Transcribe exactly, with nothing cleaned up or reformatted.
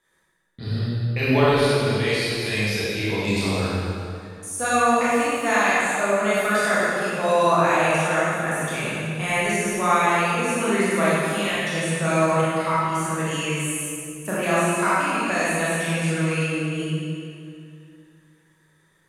Mhm. And what are some of the basic things that people need to learn? So I think that uh, when I first start with people, I start off with messaging. And this is why this is one of the reasons why you can't just go and copy somebody's somebody else's copy because messaging is really unique.